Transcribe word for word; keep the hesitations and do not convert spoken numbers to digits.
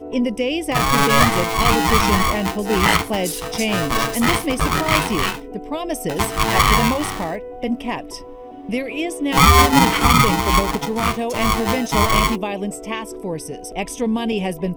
In the days after Danzig, politicians and police pledged change, and this may surprise you. The promises have, for the most part, been kept. There is now permanent funding for both the Toronto and provincial anti-violence task forces. Extra money has been